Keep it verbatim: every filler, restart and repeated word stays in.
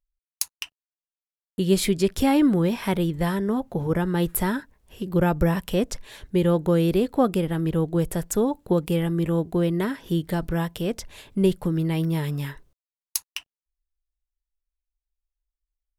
Gĩcunjĩ kĩa ĩmwe harĩ ithano kũhũra maita hingũra bracket mĩrongo ĩrĩ kuongerera mĩrongo ĩtatũ kuongerera mĩrongo ĩna hinga bracket nĩ ikũmi na inyanya.